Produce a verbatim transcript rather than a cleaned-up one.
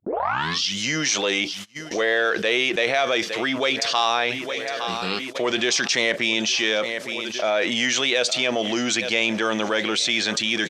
usually where they they have a three-way tie mm-hmm. for the district championship. Uh, usually S T M will lose a game during the regular season to either